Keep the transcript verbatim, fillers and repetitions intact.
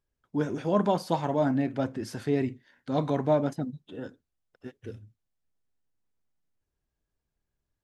وحوار بقى الصحراء بقى هناك بقى السفاري، تأجر بقى مثلا.